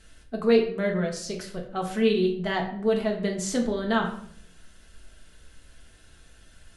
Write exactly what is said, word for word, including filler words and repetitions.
A great murderous six-foot Alfredi, that would have been simple enough.